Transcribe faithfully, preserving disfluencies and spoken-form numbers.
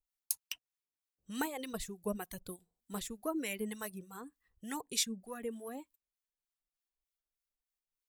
Maya nĩ macungwa matatũ. Macungwa merĩ nĩ magima, no icungwa rĩmwe